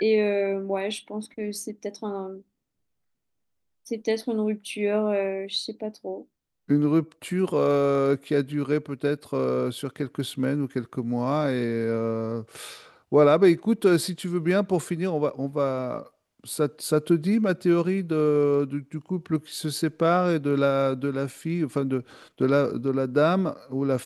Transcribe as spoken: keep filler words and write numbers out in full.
Et euh, ouais, je pense que c'est peut-être un, c'est peut-être une rupture, euh, je sais pas trop. Une rupture euh, qui a duré peut-être euh, sur quelques semaines ou quelques mois. Et euh, voilà, bah écoute, euh, si tu veux bien, pour finir, on va, on va... Ça, ça te dit ma théorie de, du, du couple qui se sépare et de la, de la fille, enfin de, de la, de la dame ou la